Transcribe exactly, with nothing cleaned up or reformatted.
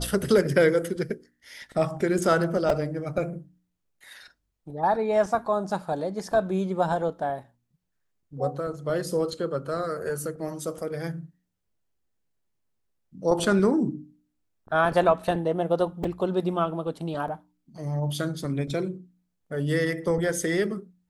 पता लग जाएगा तुझे। अब तेरे सारे फल आ जाएंगे बाहर। यार ये ऐसा कौन सा फल है जिसका बीज बाहर होता है? बता भाई, सोच के बता। ऐसा कौन सा फल है? ऑप्शन दूं? हाँ चल ऑप्शन दे, मेरे को तो बिल्कुल भी दिमाग में कुछ नहीं आ रहा। ऑप्शन सुन ले चल। ये एक तो हो गया सेब,